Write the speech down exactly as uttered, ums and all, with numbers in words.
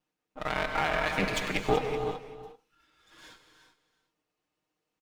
I, I think it's pretty cool.